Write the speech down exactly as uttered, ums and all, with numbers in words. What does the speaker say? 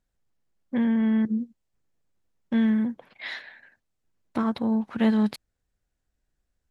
음, 음, 나도 그래도